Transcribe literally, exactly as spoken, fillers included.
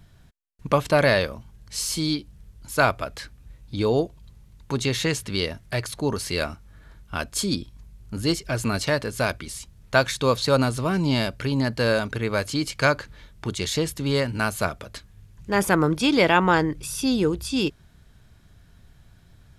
Повторяю. Си – запад. Ю – путешествие, экскурсия. А ти здесь означает запись. Так что все название принято переводить как «путешествие на запад». На самом деле роман «Си Ю Ти»